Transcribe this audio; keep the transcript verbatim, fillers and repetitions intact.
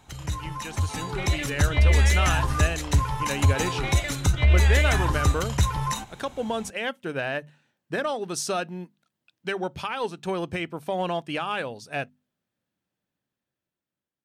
You just assume it'll be there until it's not, and then, you know, you got issues. But then I remember a couple months after that, then all of a sudden, there were piles of toilet paper falling off the aisles at